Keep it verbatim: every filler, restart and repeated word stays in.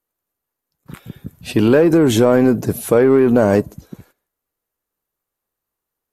He later joined the Fairy Knight.